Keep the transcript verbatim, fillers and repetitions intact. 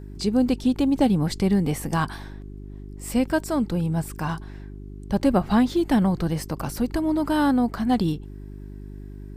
自分で聞いてみたりもしてるんですが、生活音といいますか、例えばファンヒーターの音ですとか、そういったものがあのかなり